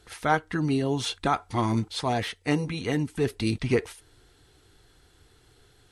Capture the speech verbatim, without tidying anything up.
factormeals.com slash NBN50 to get